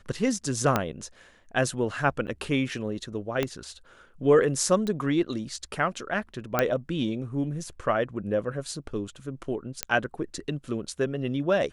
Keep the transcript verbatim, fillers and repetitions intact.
But his designs, as will happen occasionally to the wisest, were in some degree at least counteracted by a being whom his pride would never have supposed of importance adequate to influence them in any way.